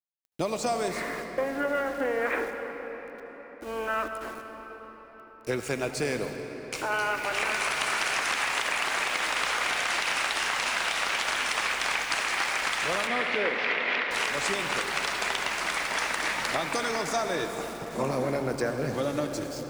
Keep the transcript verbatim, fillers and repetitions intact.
¿No lo sabes? Eso no sé. No. El cenachero. Ah, pues no. Buenas noches. Lo siento. Antonio González. Hola, buenas noches. Buenas noches.